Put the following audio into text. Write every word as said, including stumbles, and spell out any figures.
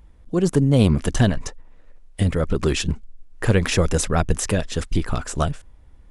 "What is the name of the tenant?" interrupted Lucian, cutting short this rapid sketch of Peacock's life.